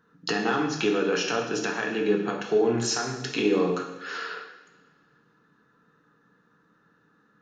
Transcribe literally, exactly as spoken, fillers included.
Der Namensgeber der Stadt ist der heilige Patron Sankt Georg.